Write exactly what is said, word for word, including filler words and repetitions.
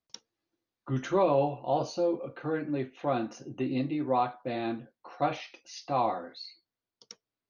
Goudreau also currently fronts the indie rock band Crushed Stars.